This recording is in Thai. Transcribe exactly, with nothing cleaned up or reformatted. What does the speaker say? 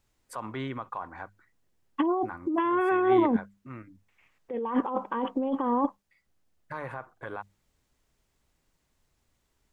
ซอมบี้มาก่อนไหมครับชอบหนังมาหรือซีรีส์ก ครับอืม The Last of Us ไหมคะใช่ครับ The Last